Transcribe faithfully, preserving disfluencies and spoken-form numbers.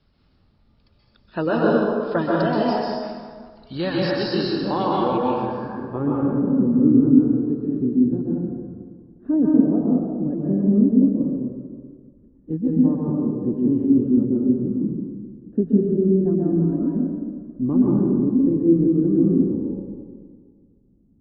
Hello, front desk. Yes, this is Bob. Hi, Bob. What can I do for you? Is it possible to change the weather? Could you please tell me why? Mine is facing the swimming pool.